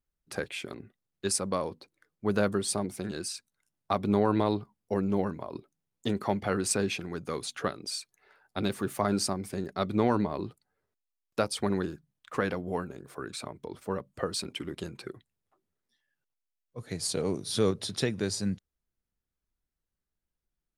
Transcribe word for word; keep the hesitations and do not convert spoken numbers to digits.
detection is about whether something is abnormal or normal in comparison with those trends. And if we find something abnormal, that's when we create a warning, for example, for a person to look into. Okay, so so to take this in